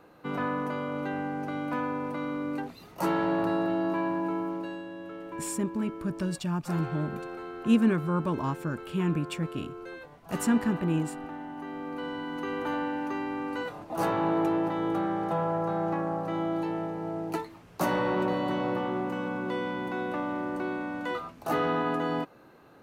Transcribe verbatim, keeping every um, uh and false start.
Simply put those jobs on hold. Even a verbal offer can be tricky. At some companies,